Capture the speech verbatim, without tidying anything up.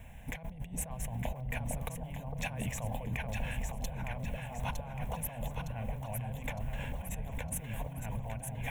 ครับมีพี่สาวสองคนครับแล้วก็มีน้องชายอีกสองคนครับสองคนครับพาทั้งสองคนมาหาคุณหมอได้ครับไม่ใช่กับทั้งสี่คนมาหาคุณหมอได้